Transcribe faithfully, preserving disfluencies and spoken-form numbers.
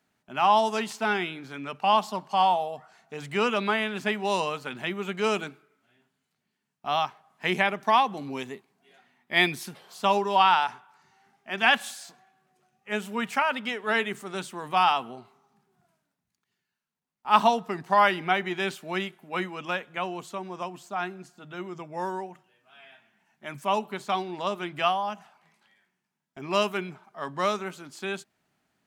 and all these things. And the Apostle Paul, as good a man as he was, and he was a good one, uh, he had a problem with it. And so do I. And that's, as we try to get ready for this revival, I hope and pray maybe this week we would let go of some of those things to do with the world and focus on loving God and loving our brothers and sisters.